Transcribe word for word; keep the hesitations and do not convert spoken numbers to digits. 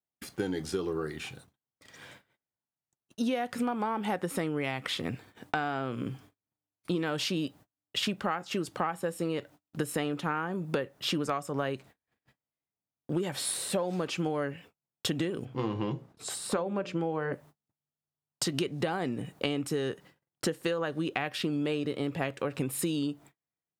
than exhilaration. Yeah, because my mom had the same reaction. Um, you know, she she pro- she was processing it the same time, but she was also like, we have so much more to do, mm-hmm. so much more to get done, and to to feel like we actually made an impact or can see